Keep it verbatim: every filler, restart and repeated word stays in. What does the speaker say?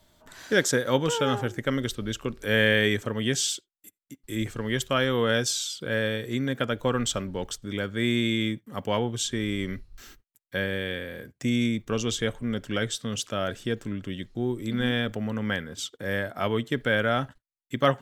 Κοίταξε, όπως αναφερθήκαμε και στο Discord, ε, οι εφαρμογές, οι εφαρμογές στο iOS ε, είναι κατά κόρον sandbox. Δηλαδή, από άποψη ε, τι πρόσβαση έχουν τουλάχιστον στα αρχεία του λειτουργικού, είναι απομονωμένες. Ε, από εκεί και πέρα, υπάρχουν